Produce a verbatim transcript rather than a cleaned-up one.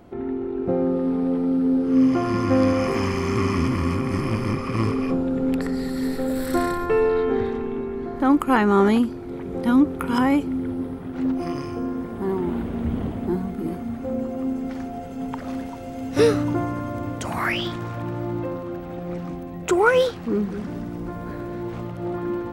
Don't cry, Mommy. Don't cry. I don't want to. Dory. Dory? Mm-hmm.